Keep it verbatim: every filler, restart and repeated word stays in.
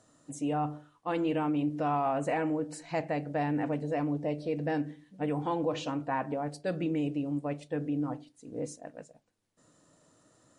annyira, mint az elmúlt hetekben, vagy az elmúlt egy hétben nagyon hangosan tárgyalt többi médium, vagy többi nagy civil szervezet.